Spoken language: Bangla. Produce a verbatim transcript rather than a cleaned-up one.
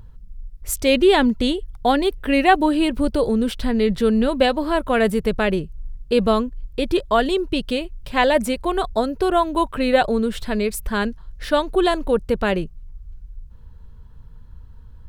স্টেডিয়ামটি অনেক ক্রীড়াবহির্ভূত অনুষ্ঠানের জন্যও ব্যবহার করা যেতে পারে এবং এটি অলিম্পিকে খেলা যে কোনও অন্তরঙ্গ ক্রীড়া অনুষ্ঠানের স্থান সংকুলান করতে পারে।